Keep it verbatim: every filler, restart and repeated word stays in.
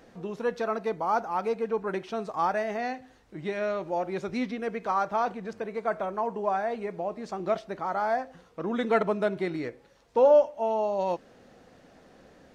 दूसरे चरण के बाद आगे के जो प्रेडिक्शंस आ रहे हैं, ये और ये सतीश जी ने भी कहा था कि जिस तरीके का टर्नआउट हुआ है ये बहुत ही संघर्ष दिखा रहा है रूलिंग गठबंधन के लिए। तो